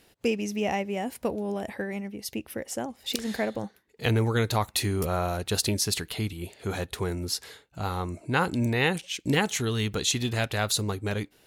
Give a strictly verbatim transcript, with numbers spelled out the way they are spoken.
babies via I V F, but we'll let her interview speak for itself. She's incredible. And then we're going to talk to uh, Justine's sister, Katie, who had twins. Um, not nat- naturally, but she did have to have some like med-